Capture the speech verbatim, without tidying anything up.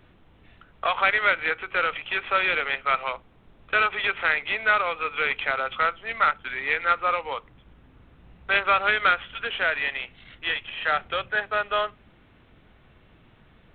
آخرین وضعیت ترافیکی سایر محورها: ترافیک سنگین در آزادراه کرج قزوین محدوده نظرآباد. محورهای مسدود شهریانی: یک شهرداد دهبندان،